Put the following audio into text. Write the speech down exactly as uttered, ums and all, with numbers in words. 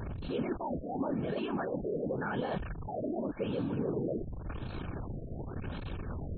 எதிர்பார்க்காமல் நிறைய மழை பெய்வதனால அறுவடை செய்ய முடியவில்லை.